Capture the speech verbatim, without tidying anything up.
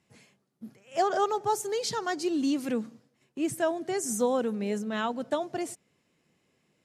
Eu, eu não posso nem chamar de livro. Isso é um tesouro mesmo, é algo tão precioso.